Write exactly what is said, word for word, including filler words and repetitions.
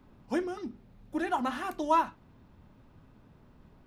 เฮ้ยมึงกูได้ดอกมาห้าตัว